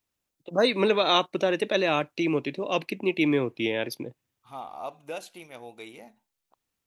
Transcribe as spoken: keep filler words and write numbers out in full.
तो भाई मतलब आप बता रहे थे पहले आठ टीम होती थी, अब कितनी टीमें होती हैं यार इसमें? हाँ, अब दस टीमें हो गई है।